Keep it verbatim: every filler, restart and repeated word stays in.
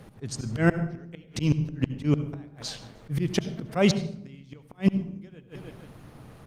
It's the Behringer eighteen thirty-two effects. If you check the price of these, you'll find you can get it